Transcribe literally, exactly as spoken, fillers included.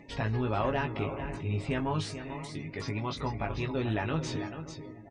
esta nueva hora que iniciamos y que seguimos compartiendo en la noche.